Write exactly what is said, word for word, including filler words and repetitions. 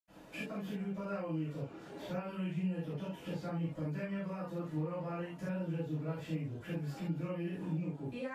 Czy tam coś wypadało mi to, sprawy rodzinne, to to czasami pandemia była, to choroba, ale teraz, że dobra się idą. Przede wszystkim zdrowie wnuków.